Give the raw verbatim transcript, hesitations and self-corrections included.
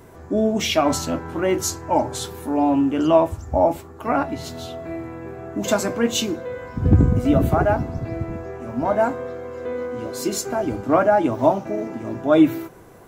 Who shall separate us from the love of Christ? Who shall separate you? Is it your father, your mother, your sister, your brother, your uncle, your boyfriend,